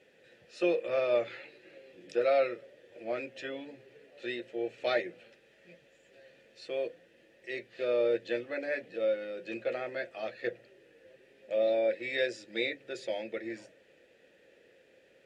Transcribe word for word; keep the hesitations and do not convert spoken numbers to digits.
So uh, there are one, two, three, four, five. So एक gentleman है जिनका नाम है आखिर. Uh, he has made the song, but he's